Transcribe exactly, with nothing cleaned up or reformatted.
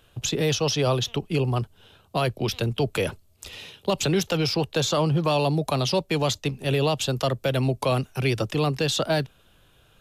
Lapsi ei sosiaalistu ilman aikuisten tukea. Lapsen ystävyyssuhteessa on hyvä olla mukana sopivasti, eli lapsen tarpeiden mukaan riitatilanteessa äiti